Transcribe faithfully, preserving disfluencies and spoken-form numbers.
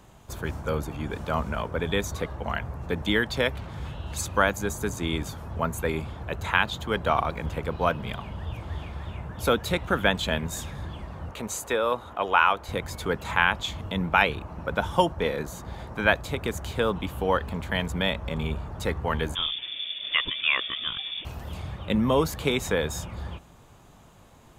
For those of you that don't know, but it is tick-borne. The deer tick spreads this disease once they attach to a dog and take a blood meal. So tick preventions can still allow ticks to attach and bite, but the hope is that that tick is killed before it can transmit any tick-borne disease. In most cases,